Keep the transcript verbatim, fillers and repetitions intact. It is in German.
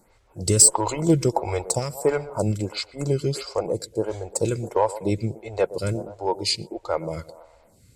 Der skurrile Dokumentarfilm handelt spielerisch von experimentellem Dorfleben in der brandenburgischen Uckermark.